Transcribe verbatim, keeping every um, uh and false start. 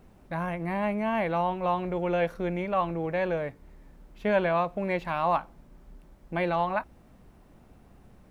ได้ง่ายง่ายลองลองดูเลยคืนนี้ลองดูได้เลยเชื่อเลยว่าพรุ่งนี้เช้าอ่ะไม่ร้องละ